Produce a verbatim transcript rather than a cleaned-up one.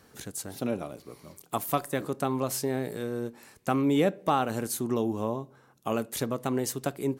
Přece. Se nedá nezbloknout. A fakt jako tam vlastně, tam je pár herců dlouho, ale třeba tam nejsou tak in,